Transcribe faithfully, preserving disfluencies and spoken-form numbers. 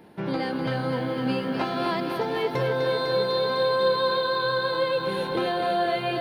làm lòng bình an.